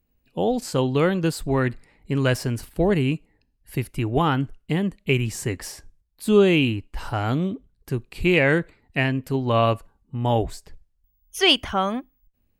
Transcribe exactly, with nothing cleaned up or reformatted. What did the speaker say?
Also learn this word in lessons forty, fifty-one, and eighty-six. 最疼 to care and to love most. 最疼